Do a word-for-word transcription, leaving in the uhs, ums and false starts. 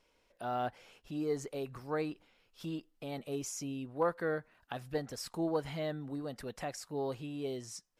Uh, he is a great heat and A C worker. I've been to school with him. We went to a tech school. He is